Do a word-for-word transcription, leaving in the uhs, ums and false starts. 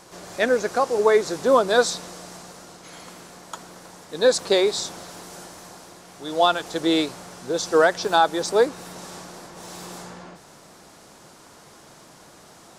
And there's a couple of ways of doing this. In this case, we want it to be this direction, obviously.